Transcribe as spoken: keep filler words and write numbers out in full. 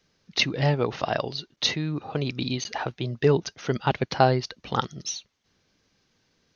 To Aerophiles, two honeybees have been built from advertised plans.